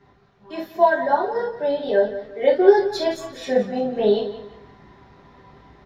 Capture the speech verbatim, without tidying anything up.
If for longer period, regular checks should be made.